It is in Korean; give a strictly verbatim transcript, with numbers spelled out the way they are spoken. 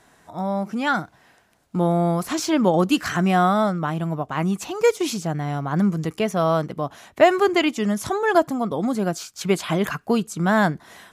어, 그냥, 뭐, 사실 뭐 어디 가면 막 이런 거 막 많이 챙겨주시잖아요. 많은 분들께서. 근데 뭐, 팬분들이 주는 선물 같은 건 너무 제가 지, 집에 잘 갖고 있지만,